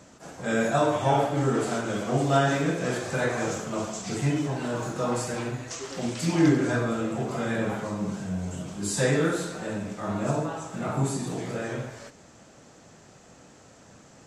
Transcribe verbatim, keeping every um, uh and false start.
Uh, elk half uur zijn er rondleidingen. Deze trekken vanaf het begin van de tentoonstelling. Om tien uur hebben we een optreden van uh, de Sailors en Armel, een akoestisch optreden.